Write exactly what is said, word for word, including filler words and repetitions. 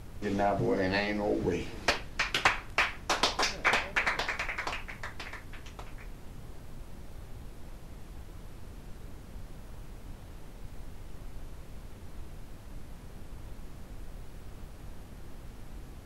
You know, boy, there ain't no way.